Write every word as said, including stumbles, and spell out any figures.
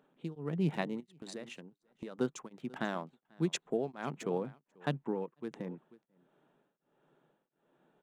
He already had in his possession the other twenty pounds, which poor Mountjoy had brought with him.